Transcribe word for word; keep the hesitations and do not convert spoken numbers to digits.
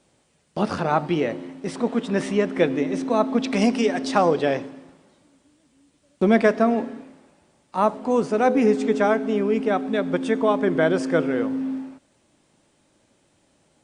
बहुत ख़राब भी है, इसको कुछ नसीहत कर दें, इसको आप कुछ कहें कि अच्छा हो जाए। तो मैं कहता हूँ आपको ज़रा भी हिचकिचाहट नहीं हुई कि अपने बच्चे को आप एम्बैरस कर रहे हो।